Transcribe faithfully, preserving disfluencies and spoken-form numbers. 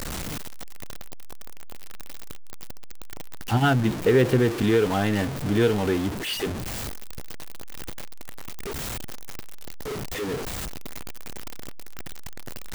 Aha bil- evet evet biliyorum aynen. Biliyorum oraya gitmiştim. Evet.